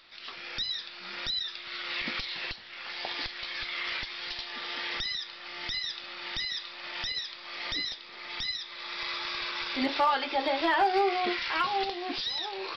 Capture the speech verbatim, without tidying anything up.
Den är farlig, eller? Au! Au!